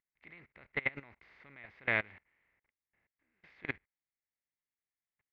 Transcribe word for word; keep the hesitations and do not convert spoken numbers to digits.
Jag tycker inte att det är något som är sådär super